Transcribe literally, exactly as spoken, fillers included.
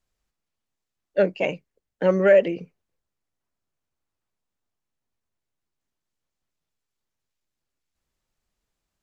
Okay, I'm ready.